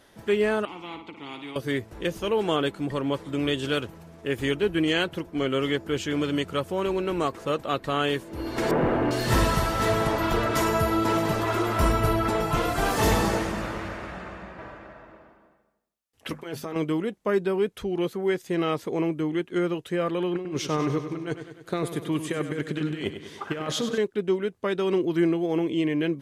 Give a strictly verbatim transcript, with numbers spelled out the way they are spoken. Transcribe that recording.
Ýa-ni Azatlyk Radiosy. Assalamu alaykum hormatly dinleyijiler. Eferde dünýä türkmenleri gepleşigimiz mikrofon öňünde maksat Ataýew. Türkmenistanyň döwlet baýdagy Tuğrasy we Senasy onuň döwlet öz ygtyýarlylygynyň nişany hökmüne konstitusiýa berkidildi. Ýaşyl renkli döwlet baýdagynyň uzunlygy onuň iňinden